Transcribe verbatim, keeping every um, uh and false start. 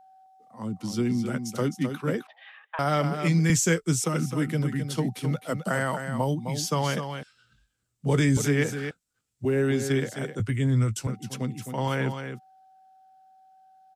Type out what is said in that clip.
I presume that's totally correct. Um, in this episode, we're going to be talking about multi-site. What is it? Where is it at the beginning of twenty twenty-five?